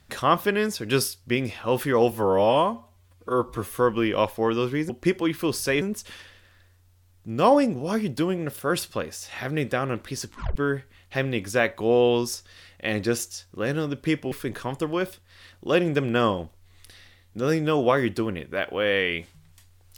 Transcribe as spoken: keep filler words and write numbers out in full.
confidence or just being healthier overall, or preferably all four of those reasons. People you feel safe in, knowing what you're doing in the first place, having it down on a piece of paper, having the exact goals, and just letting other people you feel comfortable with, letting them know. Letting them know why you're doing it. That way,